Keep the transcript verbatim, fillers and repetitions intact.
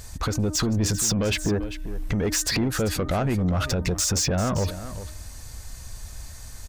Präsentationen, wie es jetzt zum Beispiel im Extremfall Ferrari gemacht hat letztes Jahr, auf